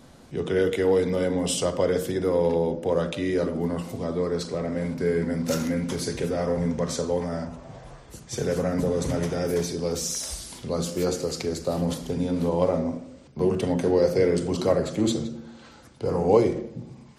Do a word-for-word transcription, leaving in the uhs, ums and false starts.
Yo creo que hoy no hemos aparecido por aquí. Algunos jugadores claramente mentalmente se quedaron en Barcelona celebrando las Navidades y las, las fiestas que estamos teniendo ahora, ¿no? Lo último que voy a hacer es buscar excusas. Pero hoy